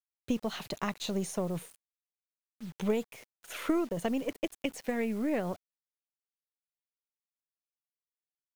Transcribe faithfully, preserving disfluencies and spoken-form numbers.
people have to actually sort of break through this. I mean, it, it's it's very real.